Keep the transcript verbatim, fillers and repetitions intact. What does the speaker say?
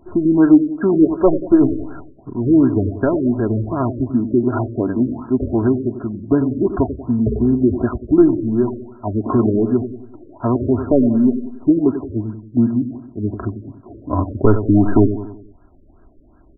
Sous une lecture de force rouge, nous n'allons pas profiter grâce à nous de trouver cette belle opportunité de faire plaisir à vos collègues, à votre famille, pour l'esprit de vie et l'esprit. Alors, pourquoi est-ce que vous faites?